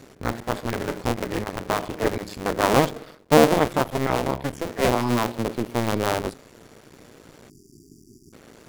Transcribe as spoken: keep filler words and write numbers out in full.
başına belə komedi qarşı evin içində qalır. Doğrudan ətraflı məlumat üçün elanın altında telefon nömrələrimiz